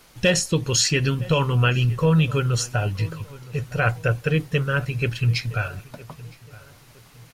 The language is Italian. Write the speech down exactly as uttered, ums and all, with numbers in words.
Il testo possiede un tono malinconico e nostalgico e tratta tre tematiche principali.